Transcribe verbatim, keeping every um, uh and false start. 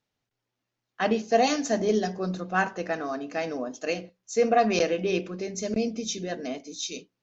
A differenza della controparte canonica, inoltre, sembra avere dei potenziamenti cibernetici.